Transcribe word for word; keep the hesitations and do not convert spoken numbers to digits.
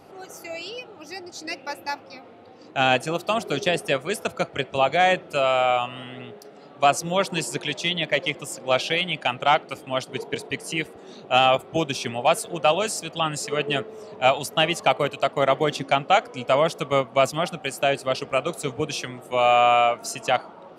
Все, и уже начинать поставки. Дело в том, что участие в выставках предполагает э, возможность заключения каких-то соглашений, контрактов, может быть, перспектив э, в будущем. У вас удалось, Светлана, сегодня э, установить какой-то такой рабочий контакт для того, чтобы, возможно, представить вашу продукцию в будущем в, в сетях?